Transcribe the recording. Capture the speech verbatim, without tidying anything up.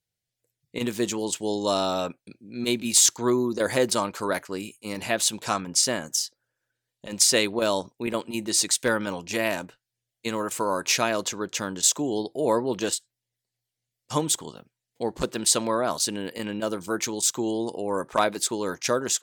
individuals will uh, maybe screw their heads on correctly and have some common sense and say, well, we don't need this experimental jab in order for our child to return to school, or we'll just homeschool them or put them somewhere else in, a, in another virtual school or a private school or a charter school.